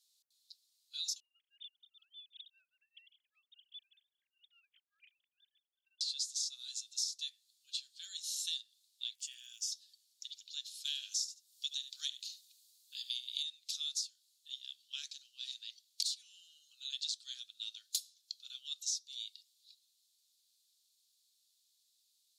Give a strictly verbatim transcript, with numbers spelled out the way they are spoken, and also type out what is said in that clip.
I also it's just the size of the stick, which are very thin, like jazz, and you can play fast, but they break. I mean, in concert, I'm whacking away, and they, and then I just grab another, but I want the speed.